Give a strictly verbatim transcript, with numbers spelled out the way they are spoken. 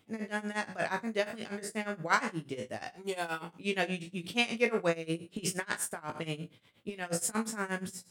have done that, but I can definitely understand why he did that. Yeah. You know, you, you can't get away. He's not stopping. You know, sometimes